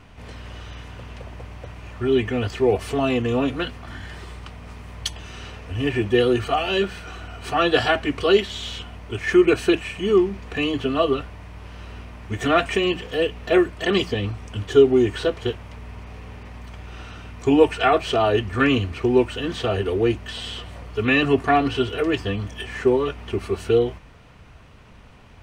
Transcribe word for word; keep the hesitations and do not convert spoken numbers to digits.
Really going to throw a fly in the ointment. And here's your daily five. Find a happy place. The shoe that fits you pains another. We cannot change e anything until we accept it. Who looks outside dreams. Who looks inside awakes. The man who promises everything is sure to fulfill